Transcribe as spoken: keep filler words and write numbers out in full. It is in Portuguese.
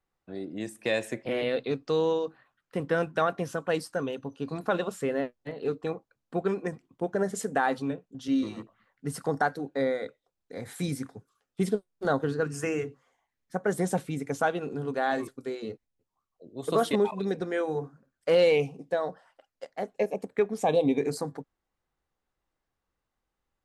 E esquece que. É, eu tô tentando dar uma atenção para isso também, porque, como eu falei a você, né? Eu tenho pouca, pouca necessidade, né? De, Uhum. desse contato é, é, físico. Físico, não, quero dizer, essa presença física, sabe? Nos lugares, Sim. poder. O Eu gosto muito social. do, meu. do meu- É, então. É, é, é até porque eu, como sabe, amigo, eu sou um